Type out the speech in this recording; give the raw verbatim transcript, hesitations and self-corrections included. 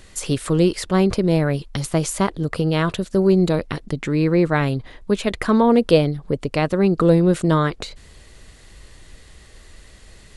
he fully explained to Mary as they sat looking out of the window at the dreary rain which had come on again with the gathering gloom of night.